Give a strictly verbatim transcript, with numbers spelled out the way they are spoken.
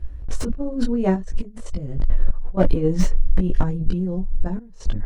Suppose we ask instead, what is the ideal barrister?